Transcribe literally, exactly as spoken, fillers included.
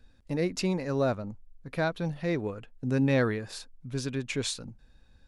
In eighteen eleven, the Captain Heywood and the Nereus visited Tristan.